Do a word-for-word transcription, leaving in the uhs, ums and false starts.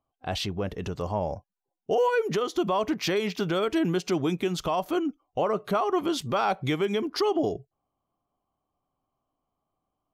as she went into the hall. "I'm just about to change the dirt in Mister Winkin's coffin on account of his back giving him trouble."